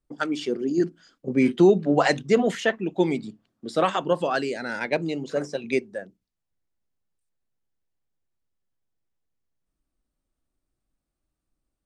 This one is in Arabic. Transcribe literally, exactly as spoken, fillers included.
محامي شرير وبيتوب وقدمه في شكل كوميدي. بصراحة برافو عليه، انا عجبني المسلسل جدا.